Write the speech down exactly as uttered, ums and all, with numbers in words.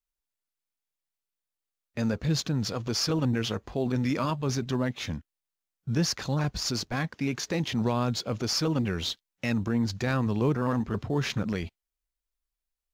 and the pistons of the cylinders are pulled in the opposite direction. This collapses back the extension rods of the cylinders, and brings down the loader arm proportionately.